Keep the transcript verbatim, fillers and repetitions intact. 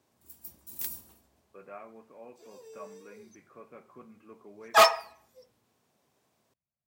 But I was also stumbling because I couldn't look away from it.